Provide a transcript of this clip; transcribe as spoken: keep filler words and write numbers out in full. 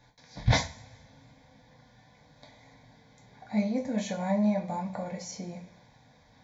аид выживание банка в россии